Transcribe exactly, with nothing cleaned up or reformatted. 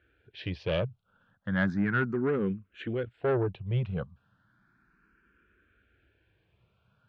she said, and as he entered the room, she went forward to meet him.